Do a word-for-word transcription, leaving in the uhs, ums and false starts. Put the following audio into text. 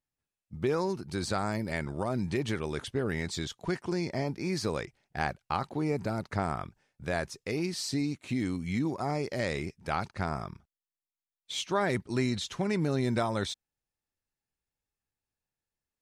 Build, design, and run digital experiences quickly and easily at acquia dot com. That's A C Q U I A dot com. Stripe leads twenty million dollars